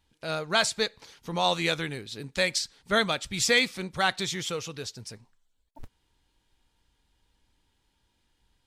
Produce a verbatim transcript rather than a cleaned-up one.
uh, respite from all the other news. And thanks very much. Be safe and practice your social distancing.